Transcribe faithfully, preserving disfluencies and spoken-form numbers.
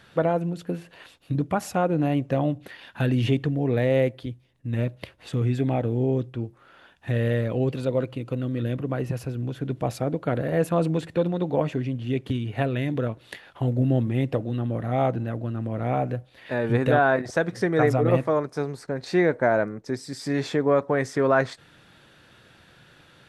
lembrar as músicas do passado, né? Então, ali, Jeito Moleque, né? Sorriso Maroto, é, outras agora que, que eu não me lembro, mas essas músicas do passado, cara, é, são as músicas que todo mundo gosta hoje em dia, que relembra algum momento, algum namorado, né? Alguma namorada. É Então, verdade. Sabe o que você me lembrou casamento. falando dessas músicas antigas, cara? Não sei se você chegou a conhecer o Last